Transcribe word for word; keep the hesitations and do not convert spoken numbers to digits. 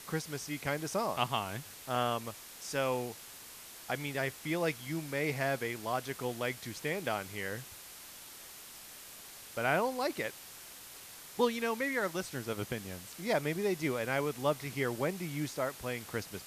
Christmassy kind of song. Uh-huh. Um, so, I mean, I feel like you may have a logical leg to stand on here, but I don't like it. Well, you know, maybe our listeners have opinions. Yeah, maybe they do, and I would love to hear, when do you start playing Christmas